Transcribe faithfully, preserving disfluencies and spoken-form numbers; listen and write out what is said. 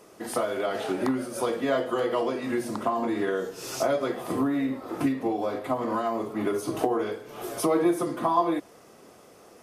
excited actually. He was just like, yeah, Greg, I'll let you do some comedy here. I had like three people like coming around with me to support it. So I did some comedy.